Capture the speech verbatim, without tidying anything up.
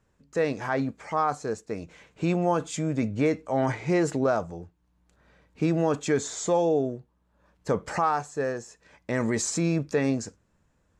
think, how you process things. He wants you to get on his level. He wants your soul to process and receive things